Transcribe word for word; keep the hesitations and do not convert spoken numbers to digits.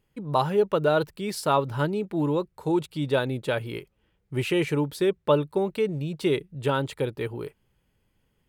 बाह्य पदार्थ की सावधानीपूर्वक खोज की जानी चाहिए, विशेष रूप से पलकों के नीचे जाँच करते हुए।